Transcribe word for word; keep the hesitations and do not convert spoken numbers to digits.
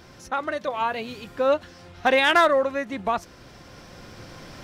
सामने तो आ रही एक हरियाणा रोडवेज की बस